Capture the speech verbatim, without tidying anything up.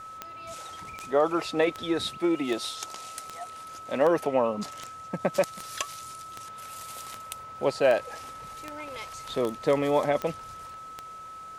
Gartersnakeus futius. Yep. An earthworm. What's that? Two ringnecks. So tell me what happened.